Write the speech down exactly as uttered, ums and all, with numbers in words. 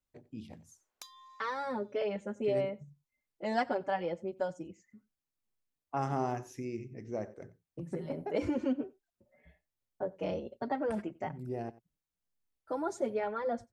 hijas. Ah, ok, eso sí ¿Quieren? es. Es la contraria, es mitosis. Ajá, sí, exacto. Excelente. Ok, otra preguntita. Ya. ¿Cómo se llaman los